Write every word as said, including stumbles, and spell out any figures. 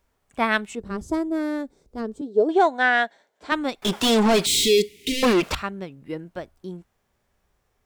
带他们去爬山啊，带他们去游泳啊，他们一定会吃多于他们原本应